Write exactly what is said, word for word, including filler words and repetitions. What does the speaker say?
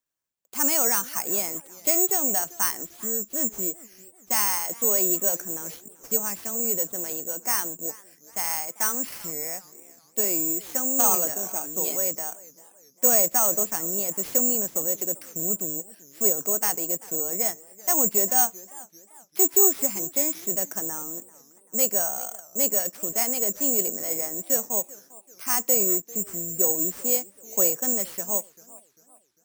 他没有让海燕真正的反思自己在作为一个可能计划生育的这么一个干部，在当时对于生命的所谓的对造了多少孽，对生命的所谓的这个荼毒负有多大的一个责任。但我觉得这就是很真实的，可能那个那个处在那个境遇里面的人，最后他对于自己有一些悔恨的时候，